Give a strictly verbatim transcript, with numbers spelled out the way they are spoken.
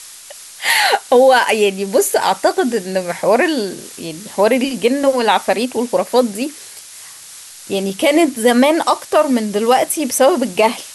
هو يعني بص اعتقد ان حوار ال... يعني حوار الجن والعفاريت والخرافات دي يعني كانت زمان اكتر من دلوقتي بسبب الجهل.